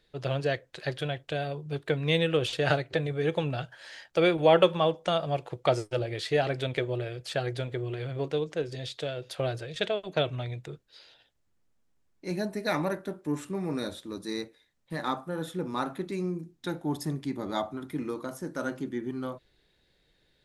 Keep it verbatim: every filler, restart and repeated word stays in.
তো ধরেন যে এক- একজন একটা ওয়েবক্যাম নিয়ে নিল, সে আরেকটা নিবে এরকম না। তবে ওয়ার্ড অফ মাউথটা আমার খুব কাজে লাগে, সে আরেকজনকে বলে, সে আরেকজনকে বলে, এভাবে বলতে বলতে জিনিসটা ছড়া যায়, সেটাও খারাপ না কিন্তু। এখান থেকে আমার একটা প্রশ্ন মনে আসলো যে হ্যাঁ, আপনার আসলে মার্কেটিংটা করছেন কিভাবে? আপনার কি লোক আছে, তারা কি বিভিন্ন